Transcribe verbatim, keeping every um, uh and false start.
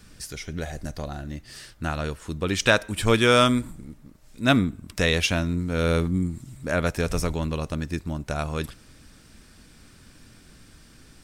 biztos, hogy lehetne találni nála jobb futballistát. Úgyhogy nem teljesen elvetélt az a gondolat, amit itt mondtál, hogy